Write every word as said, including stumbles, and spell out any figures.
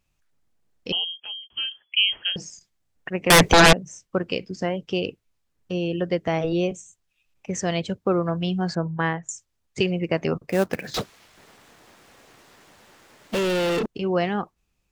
eh, pues, recreativas, porque tú sabes que eh, los detalles que son hechos por uno mismo son más significativos que otros. Eh, y bueno.